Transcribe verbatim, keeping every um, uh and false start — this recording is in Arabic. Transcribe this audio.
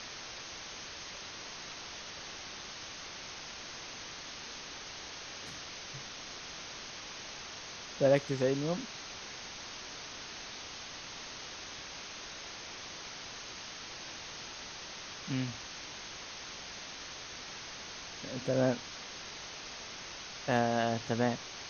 بقالك تسعين يوم. امم تمام. آه تمام.